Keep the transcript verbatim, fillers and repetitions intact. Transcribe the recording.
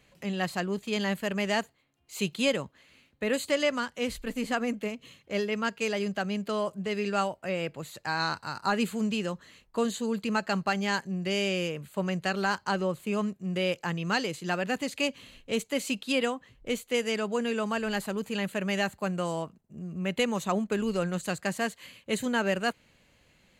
en la salud y en la enfermedad si quiero. Pero este lema es precisamente el lema que el Ayuntamiento de Bilbao eh, pues ha, ha difundido con su última campaña de fomentar la adopción de animales. Y la verdad es que este si quiero, este de lo bueno y lo malo en la salud y la enfermedad cuando metemos a un peludo en nuestras casas, es una verdad.